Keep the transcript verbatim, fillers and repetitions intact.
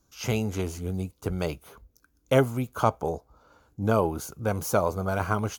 changes you need to make. Every couple knows themselves, no matter how much